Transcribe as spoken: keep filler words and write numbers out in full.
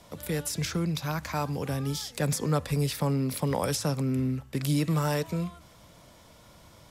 Ob wir jetzt einen schönen Tag haben oder nicht, ganz unabhängig von, von äußeren Begebenheiten.